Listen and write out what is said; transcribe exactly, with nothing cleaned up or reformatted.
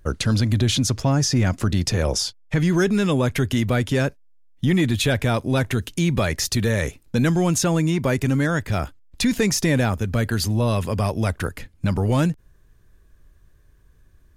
Our terms and conditions apply. See app for details. Have you ridden an electric e-bike yet? You need to check out Lectric E-Bikes today, the number one selling e-bike in America. Two things stand out that bikers love about Lectric. Number one,